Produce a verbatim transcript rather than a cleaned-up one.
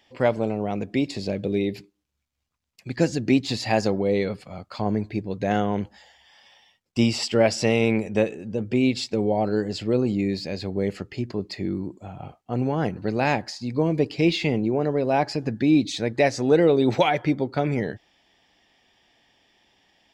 prevalent around the beaches, I believe, because the beaches has a way of uh, calming people down, de-stressing. The, the beach, the water is really used as a way for people to uh, unwind, relax. You go on vacation, you want to relax at the beach. Like, that's literally why people come here.